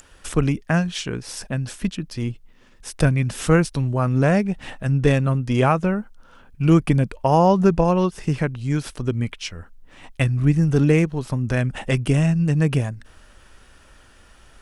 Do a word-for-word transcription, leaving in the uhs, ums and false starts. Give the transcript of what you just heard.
fully anxious and fidgety, standing first on one leg and then on the other, looking at all the bottles he had used for the mixture, and reading the labels on them again and again.